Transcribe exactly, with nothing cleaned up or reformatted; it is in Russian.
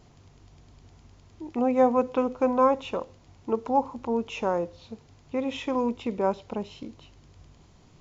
ну я вот только начал но плохо получается я решила у тебя спросить